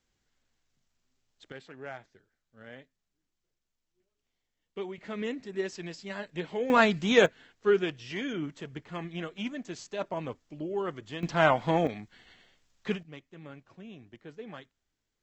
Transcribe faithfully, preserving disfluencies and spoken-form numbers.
Especially Rather, right? But we come into this, and it's yeah, the whole idea for the Jew to become, you know, even to step on the floor of a Gentile home could make them unclean, because they might